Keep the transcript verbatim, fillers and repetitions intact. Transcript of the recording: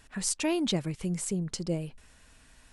How strange everything seemed today.